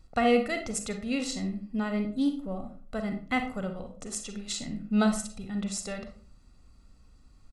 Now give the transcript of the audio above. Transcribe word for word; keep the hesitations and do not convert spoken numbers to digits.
By a good distribution, not an equal, but an equitable distribution must be understood.